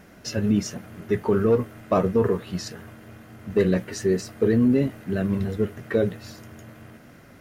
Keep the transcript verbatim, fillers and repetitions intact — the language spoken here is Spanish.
Caliza, de color pardo rojiza, de la que se desprende láminas verticales.